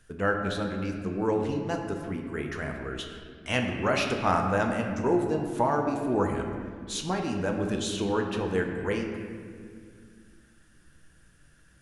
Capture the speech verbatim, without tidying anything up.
The darkness underneath the world, he met the three gray travelers, and rushed upon them and drove them far before him, smiting them with his sword till their great